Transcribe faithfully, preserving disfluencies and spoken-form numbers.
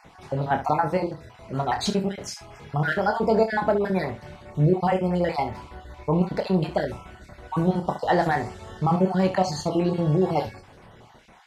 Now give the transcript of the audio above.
sa mga travel, mga achievements, mga anong kaganapan man yan, buhay na nila yan. Huwag mong kaingitan, huwag mong pakialaman, mamuhay ka sa sarili mong buhay.